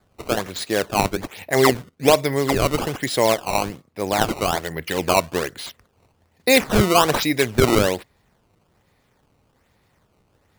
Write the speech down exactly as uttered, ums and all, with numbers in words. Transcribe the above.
Frank Scare Poppin'. And we loved the movie ever since we saw it on The Last Drive-In with Joe Bob Briggs. If you want to see the video